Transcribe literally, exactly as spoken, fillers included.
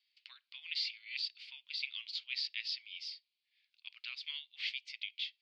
part bonus series focusing on Swiss S M Es. Aber das mal auf Schweizerdeutsch.